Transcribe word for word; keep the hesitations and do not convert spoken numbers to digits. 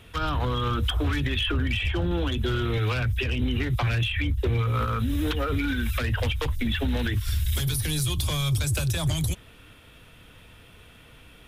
Euh, trouver des solutions et de voilà, pérenniser par la suite euh, euh, enfin, les transports qui lui sont demandés. Oui, parce que les autres euh, prestataires rencontrent